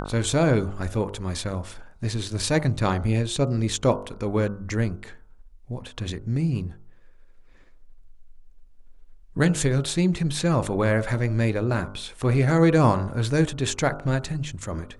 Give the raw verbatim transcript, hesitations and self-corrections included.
So so, I thought to myself, this is the second time he has suddenly stopped at the word drink. What does it mean? Renfield seemed himself aware of having made a lapse, for he hurried on as though to distract my attention from it.